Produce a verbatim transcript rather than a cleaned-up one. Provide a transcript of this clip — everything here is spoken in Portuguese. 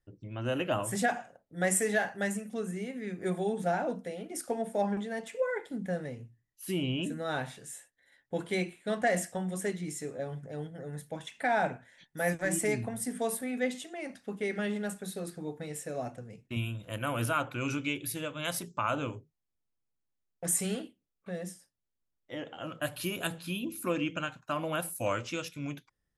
assim, mas é legal. Você já, mas você já, mas inclusive eu vou usar o tênis como forma de networking também. Você Sim, não acha? Porque o que acontece? Como você disse, é um, é um, é um esporte caro, mas vai ser como sim. se fosse um investimento, porque imagina as pessoas que eu vou conhecer lá também. Sim, é, não, exato. Eu joguei. Você já conhece Paddle? Assim, conheço. É, a- aqui, aqui em Floripa, na capital, não é forte. Eu acho que muito.